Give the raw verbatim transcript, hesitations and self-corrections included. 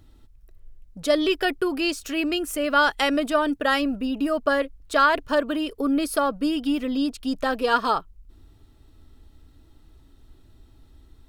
जल्लीकट्टू गी स्ट्रीमिंग सेवा Amazon prime video पर चार फरवरी उन्नी सौ बीह् गी रिलीज कीता गेआ हा।